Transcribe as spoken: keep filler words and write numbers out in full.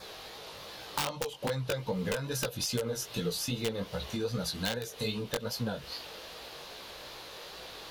Ambos cuentan con grandes aficiones que los siguen en partidos nacionales e internacionales.